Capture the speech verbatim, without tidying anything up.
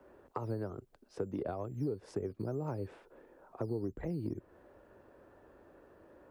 "Avenant," said the owl, "you have saved my life. I will repay you."